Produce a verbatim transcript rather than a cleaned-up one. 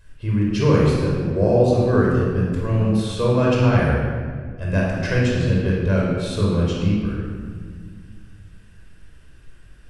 He rejoiced that the walls of earth had been thrown so much higher, and that the trenches had been dug so much deeper.